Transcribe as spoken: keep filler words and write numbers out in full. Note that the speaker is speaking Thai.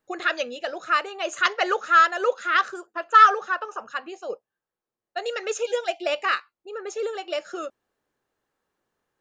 คุณทำอย่างนี้กับลูกค้าได้ไงฉันเป็นลูกค้านะลูกค้าคือพระเจ้าลูกค้าต้องสำคัญที่สุดแล้วนี่มันไม่ใช่เรื่องเล็กๆอ่ะนี่มันไม่ใช่เรื่องเล็กๆคือ